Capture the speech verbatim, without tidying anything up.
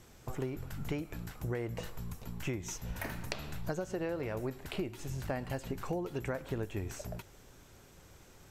Lovely deep red juice. As I said earlier, with the kids, this is fantastic. Call it the Dracula juice.